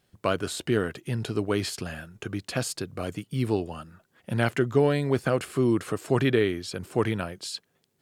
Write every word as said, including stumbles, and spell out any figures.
by the Spirit into the wasteland to be tested by the evil one, and after going without food for forty days and forty nights,